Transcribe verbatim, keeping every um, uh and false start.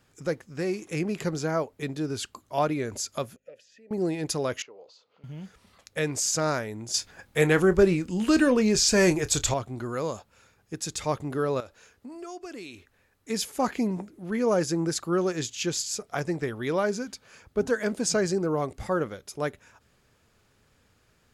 like they, Amy comes out into this audience of, of seemingly intellectuals mm-hmm. and signs, and everybody literally is saying it's a talking gorilla. It's a talking gorilla. Nobody is fucking realizing this gorilla is just, I think they realize it, but they're emphasizing the wrong part of it. Like,